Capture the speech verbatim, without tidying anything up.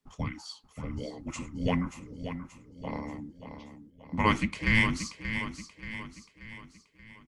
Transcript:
place for long, which was wonderful, wonderful. Um, but I think Hayes,